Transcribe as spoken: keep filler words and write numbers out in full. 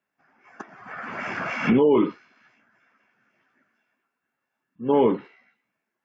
null, null,